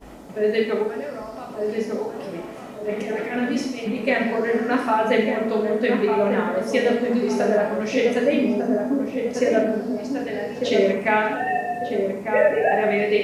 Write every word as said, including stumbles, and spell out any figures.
Per esempio come l'Europa, per esempio la cannabis medica è ancora in una fase molto molto embrionale, sia dal punto di vista della conoscenza dei numeri, sia dal punto di vista della ricerca, ricerca per avere dei